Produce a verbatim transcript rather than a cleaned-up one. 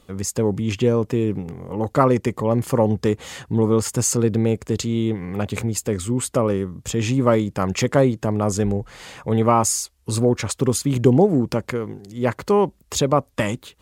Vy jste objížděl ty lokality kolem fronty, mluvil jste s lidmi, kteří na těch místech zůstali, přežívají tam, čekají tam na zimu. Oni vás zvou často do svých domovů, tak jak to třeba teď